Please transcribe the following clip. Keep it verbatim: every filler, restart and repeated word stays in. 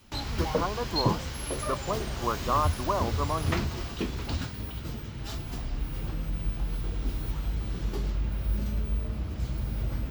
The planet lost, the place where God dwells among nations.